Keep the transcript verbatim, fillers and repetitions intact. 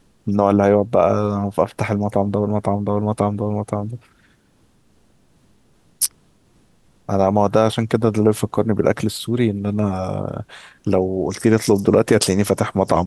النوع اللي هيقعد بقى افتح المطعم ده والمطعم ده والمطعم ده والمطعم ده. انا ما هو ده عشان كده، ده اللي بيفكرني بالاكل السوري، ان انا لو قلت لي اطلب دلوقتي هتلاقيني فاتح مطعم.